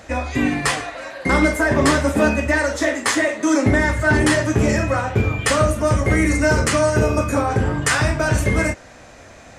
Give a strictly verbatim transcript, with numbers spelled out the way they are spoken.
I'm the type of motherfucker that'll check the check, do the math, I ain't never getting right. Those margaritas not going on my card. I ain't about to split it.